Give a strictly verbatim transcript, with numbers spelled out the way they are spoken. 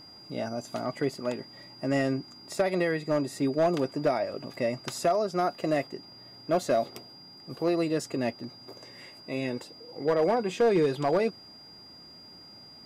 Yeah, that's fine. I'll trace it later. And then secondary is going to C one with the diode. Okay, the cell is not connected. No cell. Completely disconnected. And what I wanted to show you is my wave